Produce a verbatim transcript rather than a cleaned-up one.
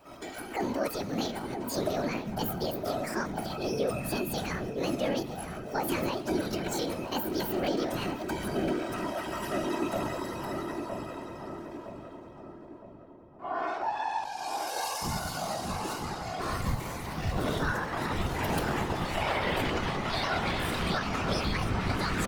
更多节目内容，请浏览 s b s 点 com 点 a u 闲斜杠 Mandarin 或下载应用程序 S B S Radio App。